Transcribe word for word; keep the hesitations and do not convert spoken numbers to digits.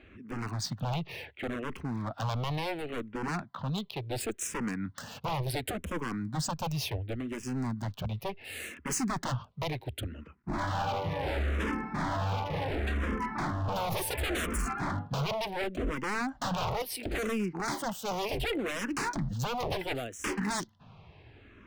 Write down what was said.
de Laurent Siconi, que l'on retrouve à la manœuvre de la chronique de cette semaine. Voilà, vous avez tout le programme de cette édition de Magazine d'actualité. Merci d'être. Belle écoute tout le monde.